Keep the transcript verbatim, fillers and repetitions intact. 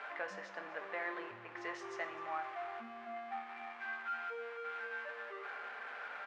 ecosystem that barely exists anymore.